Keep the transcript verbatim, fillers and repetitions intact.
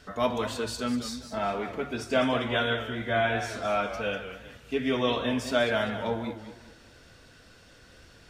Bubbler systems. Uh, we put this demo together for you guys uh, to give you a little insight on what we